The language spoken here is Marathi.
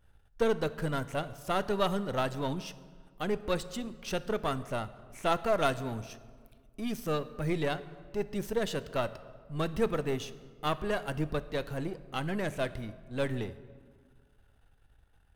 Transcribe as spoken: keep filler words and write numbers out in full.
तर दख्खनाचा सातवाहन राजवंश आणि पश्चिम क्षत्रपांचा साका राजवंश इ स पहिल्या ते तिसऱ्या शतकात मध्य प्रदेश आपल्या अधिपत्याखाली आणण्यासाठी लढले.